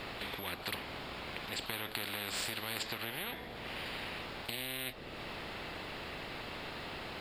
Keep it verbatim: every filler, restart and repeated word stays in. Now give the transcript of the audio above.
cuatro. Espero que les sirva este review. Y